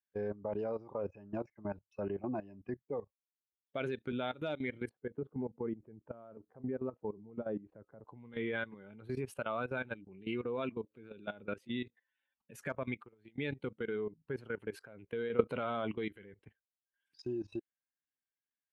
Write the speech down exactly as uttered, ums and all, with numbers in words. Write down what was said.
en varias reseñas que me salieron ahí en TikTok. Parce, pues la verdad, mis respetos como por intentar cambiar la fórmula y sacar como una idea nueva. No sé si estará basada en algún libro o algo, pues la verdad sí escapa mi conocimiento, pero pues refrescante ver otra, algo diferente. Sí, sí.